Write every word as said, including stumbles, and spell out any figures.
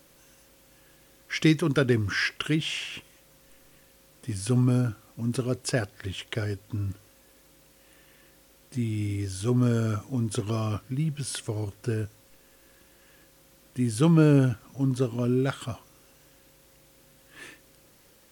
steht unter dem Strich die Summe unserer Zärtlichkeiten, die Summe unserer Liebesworte, die Summe unserer Lacher.